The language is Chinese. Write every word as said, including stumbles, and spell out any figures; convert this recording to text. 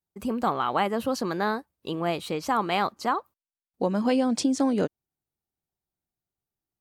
听不懂老外在说什么呢？因为学校没有教。我们会用轻松有